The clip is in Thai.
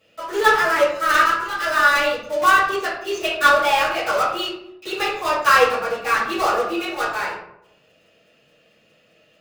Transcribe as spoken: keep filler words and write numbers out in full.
เรื่องอะไรคะเรื่องอะไรเพราะว่าพี่จะพี่เช็คเอาท์แล้วเนี่ยแต่ว่าพี่พี่ไม่พอใจกับบริการพี่บอกเลยพี่ไม่พอใจ